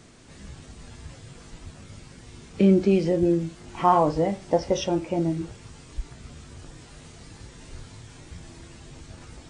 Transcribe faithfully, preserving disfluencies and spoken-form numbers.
in diesem Hause, das wir schon kennen.